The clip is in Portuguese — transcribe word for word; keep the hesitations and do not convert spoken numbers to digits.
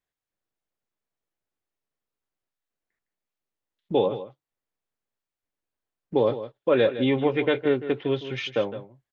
Boa, boa. Olha, e eu vou ficar com a com a tua sugestão.